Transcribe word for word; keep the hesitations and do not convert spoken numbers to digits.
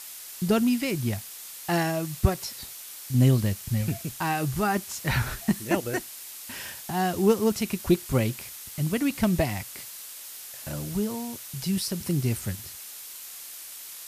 Dormivedia. Uh, but nailed it. Nailed it. uh, but nailed it. Uh, we'll we'll take a quick break, and when we come back, uh, we'll do something different.